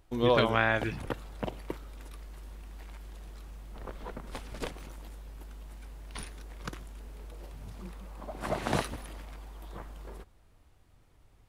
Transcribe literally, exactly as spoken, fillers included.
Ritroviamo.